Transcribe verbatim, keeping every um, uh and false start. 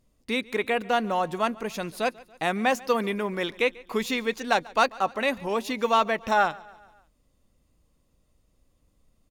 ਦੀ cricket ਦਾ ਨੌਜਵਾਨ ਪ੍ਰਸ਼ੰਸਕ M S Dhoni ਨੂੰ ਮਿਲ ਕੇ ਖੁਸ਼ੀ ਵਿੱਚ ਲਗਭਗ ਆਪਣੇ ਹੋਸ਼ ਹੀ ਗਵਾ ਬੈਠਾ।